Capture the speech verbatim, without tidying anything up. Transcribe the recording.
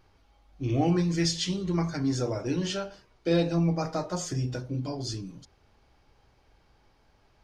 Um homem vestindo uma camisa laranja pega uma batata frita com pauzinhos.